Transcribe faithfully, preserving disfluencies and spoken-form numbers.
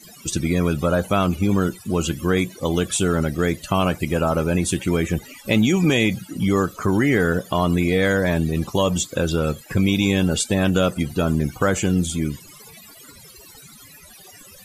to begin with, but I found humor was a great elixir and a great tonic to get out of any situation. And you've made your career on the air and in clubs as a comedian, a stand-up. You've done impressions. You've